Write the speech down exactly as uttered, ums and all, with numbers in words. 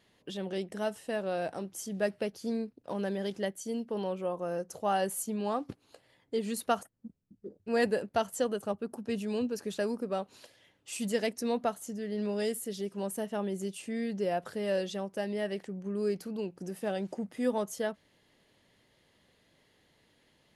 J'aimerais grave faire euh, un petit backpacking en Amérique latine pendant genre euh, trois à six mois et juste par- ouais, de- partir d'être un peu coupé du monde parce que je t'avoue que ben, je suis directement partie de l'île Maurice et j'ai commencé à faire mes études et après euh, j'ai entamé avec le boulot et tout, donc de faire une coupure entière.